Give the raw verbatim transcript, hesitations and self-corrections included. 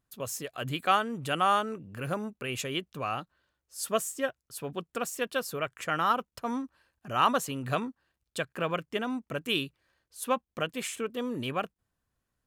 स्वस्य अधिकान् जनान् गृहं प्रेषयित्वा स्वस्य स्वपुत्रस्य च सुरक्षणार्थं रामसिङ्घं, चक्रवर्तिनं प्रति स्वप्रतिश्रुतिं निवर्